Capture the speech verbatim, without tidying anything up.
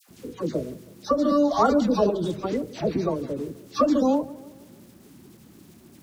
అంటారు, కొందరు ఆరోగ్య బలం చెప్పని హ్యాపీగా ఉంటారు, కొందరు